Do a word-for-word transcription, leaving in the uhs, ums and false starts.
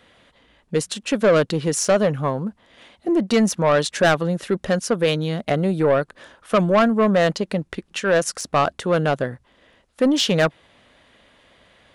Mister Travilla to his southern home, and the Dinsmores traveling through Pennsylvania and New York from one romantic and picturesque spot to another, finishing up